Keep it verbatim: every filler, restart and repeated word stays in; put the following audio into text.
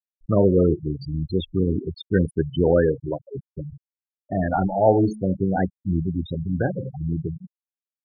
smell the roses and just really experience the joy of life. And, and I'm always thinking I need to do something better. I need to